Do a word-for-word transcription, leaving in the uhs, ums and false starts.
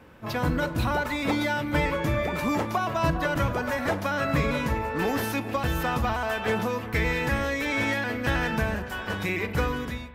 जनथारिया में धूपवा जरबले पानी मुस पर सवार होके आई अंगना हे गौरी।